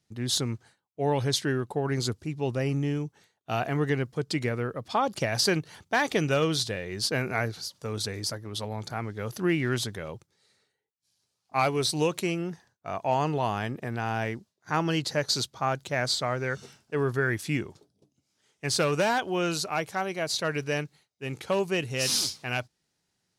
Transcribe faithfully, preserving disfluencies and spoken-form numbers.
do some oral history recordings of people they knew. Uh, and we're going to put together a podcast. And back in those days, and I, those days, like it was a long time ago, three years ago, I was looking uh, online, and I, how many Texas podcasts are there? There were very few. And so that was, I kind of got started then. Then COVID hit, and I